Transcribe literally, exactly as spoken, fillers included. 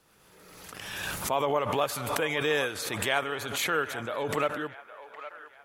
Father, what a blessed thing it is to gather as a church and to open up your